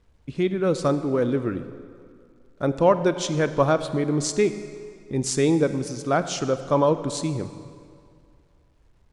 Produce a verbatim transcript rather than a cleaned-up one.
He hated her son to wear livery, and thought that she had perhaps made a mistake in saying that Missus Latch should have come out to see him.